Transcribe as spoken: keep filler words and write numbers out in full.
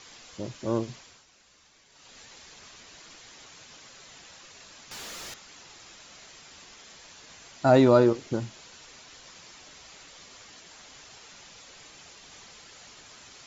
Uh-huh. ايوه ايوه فاهم.